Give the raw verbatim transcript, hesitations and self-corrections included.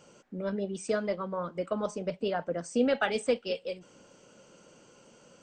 no es mi visión de cómo, de cómo se investiga, pero sí me parece que el